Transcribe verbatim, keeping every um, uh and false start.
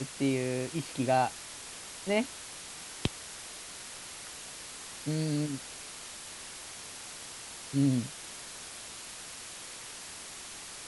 っていう意識がね、うん、うん、